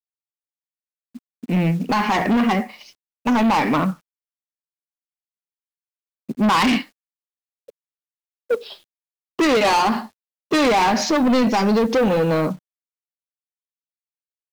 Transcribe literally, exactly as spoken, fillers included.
嗯，那还那还那还买吗？买。对呀，对呀，说不定咱们就中了呢。